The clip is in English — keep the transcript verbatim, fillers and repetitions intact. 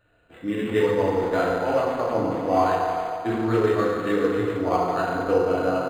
communicate with all those guys. All that stuff on the fly is really hard to do. It takes a lot of time to build that up.